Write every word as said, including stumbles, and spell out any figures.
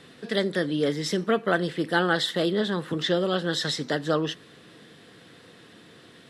trenta dies i sempre planificant les feines en funció de les necessitats de l'hospital.